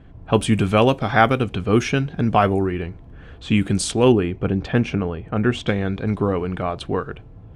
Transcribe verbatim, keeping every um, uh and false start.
helps you develop a habit of devotion and Bible reading, so you can slowly but intentionally understand and grow in God's Word.